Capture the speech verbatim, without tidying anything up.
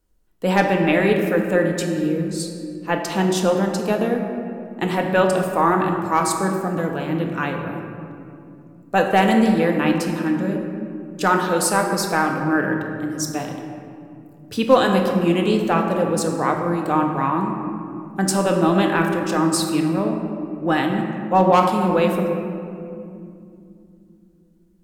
They had been married for thirty-two years, had ten children together, and had built a farm and prospered from their land in Iowa. But then in the year nineteen hundred, John Hosack was found murdered in his bed. People in the community thought that it was a robbery gone wrong until the moment after John's funeral, when, while walking away from